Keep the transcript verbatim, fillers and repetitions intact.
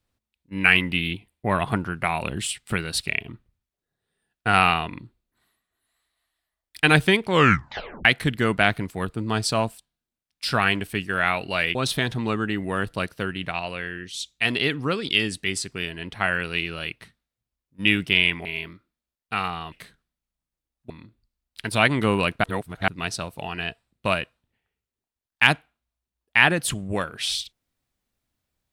ninety or one hundred dollars for this game. Um, and I think like, I could go back and forth with myself trying to figure out, like, was Phantom Liberty worth like thirty dollars? And it really is basically an entirely like new game game. Um, and so I can go like back with myself on it, but at at its worst,